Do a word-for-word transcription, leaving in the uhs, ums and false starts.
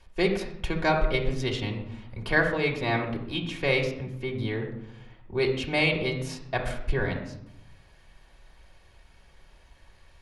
Figs took up a position and carefully examined each face and figure which made its appearance.